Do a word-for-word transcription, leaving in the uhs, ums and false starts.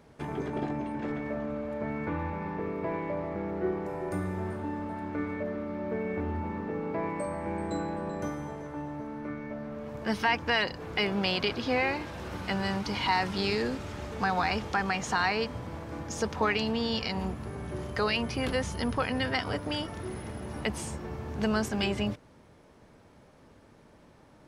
The fact that I've made it here, and then to have you, my wife, by my side, supporting me and going to this important event with me, it's the most amazing